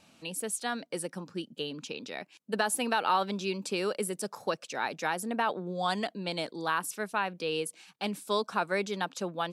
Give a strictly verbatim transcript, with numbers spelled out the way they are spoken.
system is a complete game changer. The best thing about Olive and June too is it's a quick dry. Dries in about one minute, lasts for five days, and full coverage in up to one